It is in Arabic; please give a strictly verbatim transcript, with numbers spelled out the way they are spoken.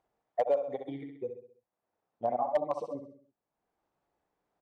أداء جميل جدا. يعني عمل مثلا